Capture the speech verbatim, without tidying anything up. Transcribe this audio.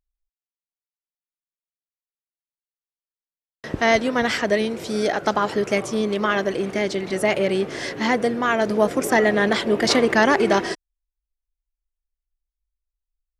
اليوم نحن حاضرين في الطبعة واحد وثلاثين لمعرض الإنتاج الجزائري. هذا المعرض هو فرصة لنا نحن كشركة رائدة